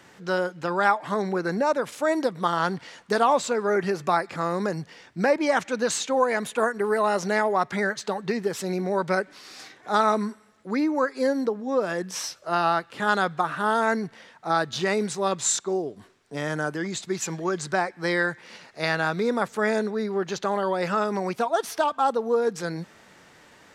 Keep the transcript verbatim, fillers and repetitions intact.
the, the route home with another friend of mine that also rode his bike home. And maybe after this story, I'm starting to realize now why parents don't do this anymore. But um, we were in the woods uh, kind of behind uh, James Love's school. And uh, there used to be some woods back there. And uh, me and my friend, we were just on our way home. And we thought, let's stop by the woods and